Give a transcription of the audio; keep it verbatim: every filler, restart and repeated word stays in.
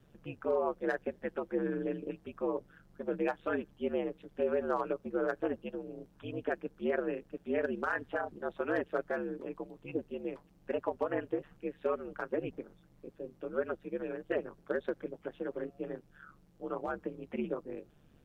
pico, que la gente toque el, el, el pico, por ejemplo, el de gasoil tiene, si ustedes ven los, los picos de gasoil, tiene una química que pierde, que pierde y mancha. No solo eso, acá el, el combustible tiene tres componentes que son cancerígenos, que es el tolueno, oxígeno y benceno. Por eso es que los playeros por ahí tienen unos guantes nitrilo que